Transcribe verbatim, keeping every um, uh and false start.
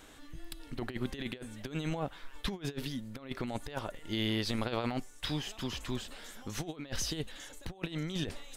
Donc écoutez les gars, donnez-moi tous vos avis dans les commentaires et j'aimerais vraiment tous, tous, tous vous remercier pour les mille